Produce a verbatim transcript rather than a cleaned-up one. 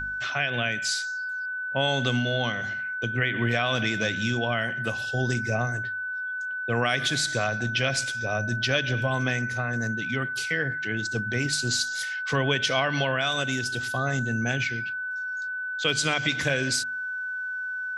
highlights all the more the great reality that you are the holy God, the righteous God, the just God, the judge of all mankind, and that your character is the basis for which our morality is defined and measured. So it's not because